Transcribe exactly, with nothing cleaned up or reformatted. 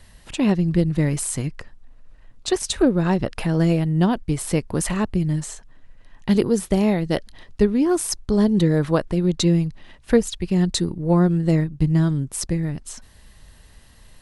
after having been very sick. Just to arrive at Calais and not be sick was happiness, and it was there that the real splendor of what they were doing first began to warm their benumbed spirits.